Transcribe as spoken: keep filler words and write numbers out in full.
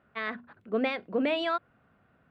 あ、ごめん、ごめんよ。